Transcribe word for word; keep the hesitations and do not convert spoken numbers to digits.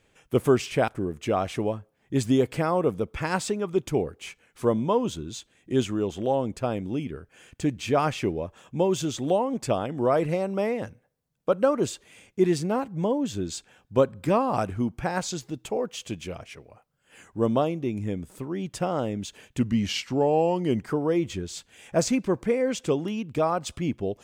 The first chapter of Joshua is the account of the passing of the torch from Moses, Israel's longtime leader, to Joshua, Moses' longtime right-hand man. But notice, it is not Moses, but God who passes the torch to Joshua, reminding him three times to be strong and courageous as he prepares to lead God's people